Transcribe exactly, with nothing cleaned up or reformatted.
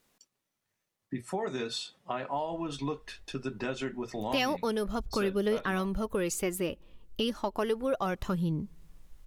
তেওঁ অনুভৱ কৰিবলৈ আৰম্ভ কৰিছে যে এই সকলোবোৰ অৰ্থহীন।